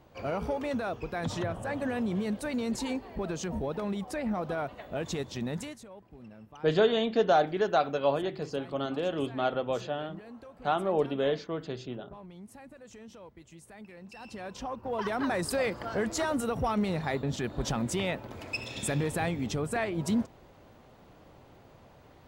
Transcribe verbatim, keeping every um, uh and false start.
而后面的不但是要三个人里面最年轻，或者是活动力最好的，而且只能接球不能发。به جای اینکه درگیر دغدغه‌های کسل کننده روزمره باشن، طعم اردیبهشت رو چشیدن. 报名参赛的选手必须三个人加起来超过两百岁，而这样子的画面还真是不常见。三对三羽球赛已经。